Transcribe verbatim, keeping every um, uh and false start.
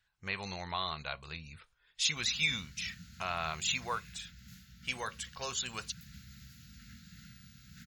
Mabel Normand, I believe. She was huge. Um, she worked, he worked closely with